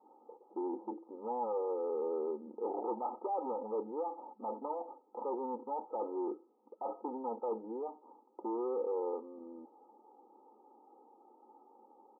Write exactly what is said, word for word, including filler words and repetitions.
c'est effectivement euh, remarquable, on va dire. Maintenant, très honnêtement, ça veut absolument pas dire que euh,